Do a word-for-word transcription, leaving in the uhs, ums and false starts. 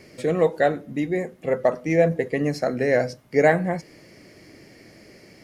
La población local vive repartida en pequeñas aldeas, granjas y asentamientos.